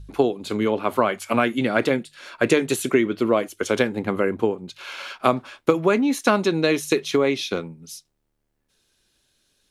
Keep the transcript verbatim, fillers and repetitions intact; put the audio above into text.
important and we all have rights. And I, you know, I don't, I don't disagree with the rights bit. I don't think I'm very important. Um, but when you stand in those situations,